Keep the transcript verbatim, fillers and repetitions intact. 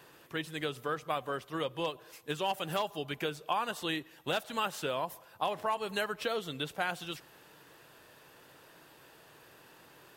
Preaching that goes verse by verse through a book is often helpful because honestly, left to myself, I would probably have never chosen this passage.